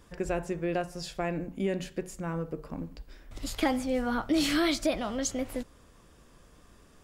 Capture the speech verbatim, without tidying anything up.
Sie hat gesagt, sie will, dass das Schwein ihren Spitznamen bekommt. Ich kann es mir überhaupt nicht vorstellen ohne Schnitzel.